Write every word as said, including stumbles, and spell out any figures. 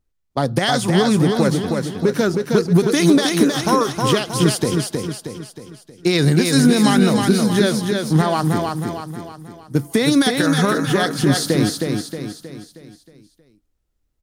Like that's, like, that's really, really the question. The question. Because, because the, the, the thing the that can hurt Jackson State, State, State, State is, and this is, isn't in my notes, this is just, just from how I feel. I feel, I feel, I feel. The thing the that can hurt Jackson State